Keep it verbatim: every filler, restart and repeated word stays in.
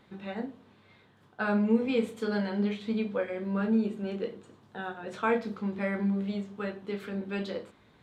Japan, a movie is still an industry where money is needed. Uh, it's hard to compare movies with different budgets.